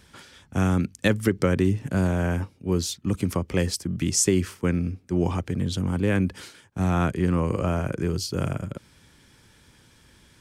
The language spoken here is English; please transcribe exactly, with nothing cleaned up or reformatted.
Um, everybody uh, was looking for a place to be safe when the war happened in Somalia, and uh, you know uh, there was uh,